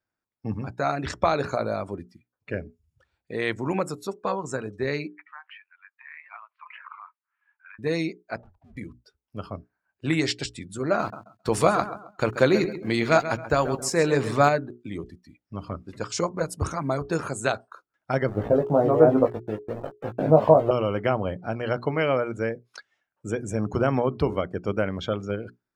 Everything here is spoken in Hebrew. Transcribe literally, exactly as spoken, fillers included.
אתה נכפה עליך לעבוד איתי. כן. ולעומת זאת, סוף פאוור זה על ידי attraction, על ידי הרצון שלך, על ידי הטבעיות. נכון. לי יש תשתית זולה, טובה, כלכלית, מהירה, אתה רוצה לבד להיות איתי. נכון. ותחשוב בעצמך מה יותר חזק. אגב, בחלק מהעניין נכון. לא, לא, לגמרי. אני רק אומר, אבל זה, זה, זה נקודה מאוד טובה, כי אתה יודע, למשל, זה